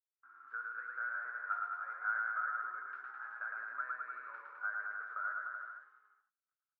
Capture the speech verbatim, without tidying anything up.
I add fat to it, and that is my way of adding the fat.